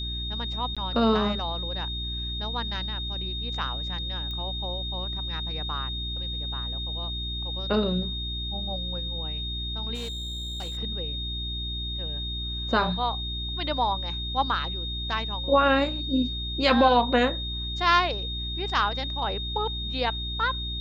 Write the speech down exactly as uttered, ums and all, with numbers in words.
แล้วมันชอบนอน เอ อยู่ใต้อ ล้อรถอะแล้ววันนั้นอ่ะ พอดีพี่สาวฉันเนี่ยเขาเขาเขาทำงานพยาบาลเขาเป็นพยาบาลแล้วเขาก็เขาก็เออ งงๆงวยๆต้องรีบไปขึ้นเวรเธอ จ้ะ เขาก็ไม่ได้มองไงว่าหมาอยู่ใต้ท้องรถ ว้าย อเอย่าอ บอกนะ ใช่ พี่สาวฉันถอยปุ๊บเหยียบปั๊บ